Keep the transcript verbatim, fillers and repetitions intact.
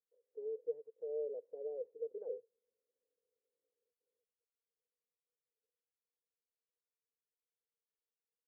¿Tú sí has escuchado de la saga de Destino Final?